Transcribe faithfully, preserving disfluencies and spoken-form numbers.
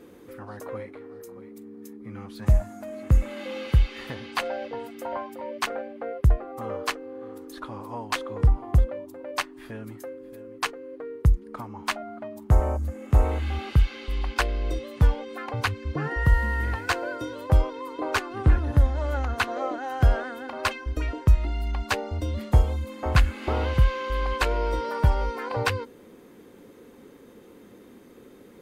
right quick, you know what I'm saying? uh, it's called Old School, feel me? Come on.